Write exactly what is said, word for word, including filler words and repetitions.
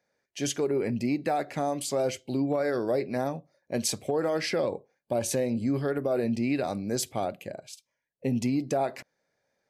Just go to Indeed.com slash Blue Wire right now and support our show by saying you heard about Indeed on this podcast. Indeed dot com